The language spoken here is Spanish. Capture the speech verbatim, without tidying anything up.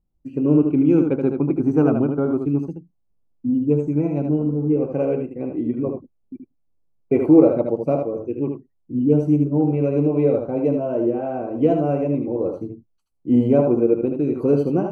Dije, no, no, qué miedo, cacha, ponte que se hizo la muerte o algo así, no sé. Y yo así, venga, no, no voy a bajar a ver ni cagando. Y yo no, te juro, acá por sapo, te juro. Y yo así, no, mira, yo no voy a bajar, ya nada, ya, ya nada, ya ni modo, así. Y ya, pues de repente dejó de sonar.